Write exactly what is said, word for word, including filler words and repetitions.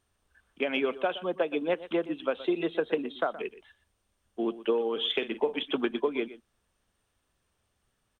για να γιορτάσουμε τα γενέθλια της βασίλισσας Ελισάβετ, που το σχετικό πιστοποιητικό